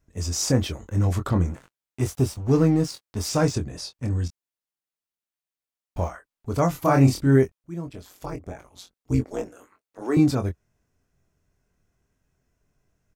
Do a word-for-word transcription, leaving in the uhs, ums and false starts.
is essential in overcoming them. It's this willingness, decisiveness, and resilience part. With our fighting spirit, we don't just fight battles, we win them. Marines are the